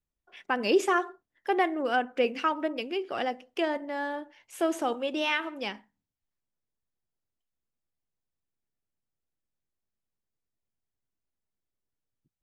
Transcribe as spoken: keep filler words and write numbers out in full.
Bà nghĩ sao? Có nên ờ, truyền thông trên những cái gọi là cái kênh ờ, social media không nhỉ?